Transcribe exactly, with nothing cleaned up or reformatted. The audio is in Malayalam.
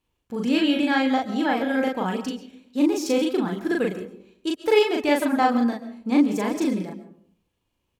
പുതിയ വീടിനായുള്ള ഈ വയറുകളുടെ ക്വാളിറ്റി എന്നെ ശരിക്കും അത്ഭുതപ്പെടുത്തി. ഇത്രയും വ്യത്യാസമുണ്ടാകുമെന്ന് ഞാൻ വിചാരിച്ചിരുന്നില്ല.